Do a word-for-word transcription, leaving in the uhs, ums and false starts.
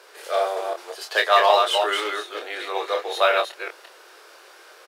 Um, just take out all the screws and use a little double side up.